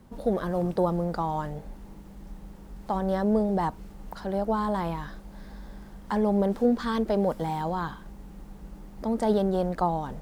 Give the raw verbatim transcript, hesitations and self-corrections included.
คุมอารมณ์ตัวมึงก่อนตอนนี้มึงแบบเขาเรียกว่าอะไรอะอารมณ์มันพุ่งพ่านไปหมดแล้วอะต้องใจเย็นๆก่อน